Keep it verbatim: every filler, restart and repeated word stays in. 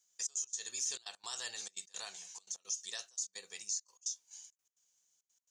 Empezó su servicio en la Armada en el Mediterráneo contra los piratas berberiscos.